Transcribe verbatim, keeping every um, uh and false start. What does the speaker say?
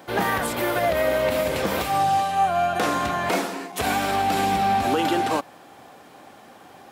Lincoln Park.